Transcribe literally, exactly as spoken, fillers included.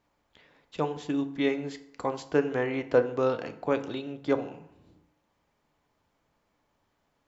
Cheong Soo Pieng Constance Mary Turnbull and Quek Ling Kiong